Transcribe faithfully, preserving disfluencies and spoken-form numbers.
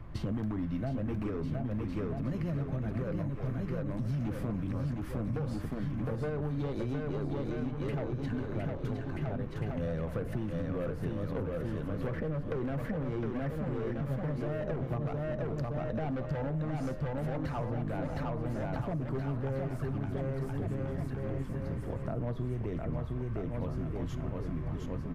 memory di na me girls na me girls me girl ko na girl ko na girl no yi the phone bi no yi the phone boss because eh we yeah yeah yeah how to how to eh of a face or say so so so so na phone eh na phone na phone eh o papa eh o papa da me tono me me tono four thousand gal thousand gal phone because we there four thousand was we there was we there was we could